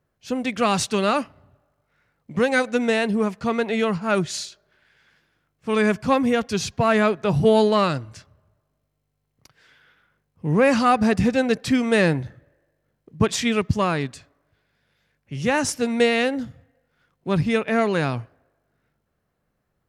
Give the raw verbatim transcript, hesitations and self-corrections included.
Some digrasdona, bring out the men who have come into your house, for they have come here to spy out the whole land. Rahab had hidden the two men, but she replied, yes, the men were here earlier,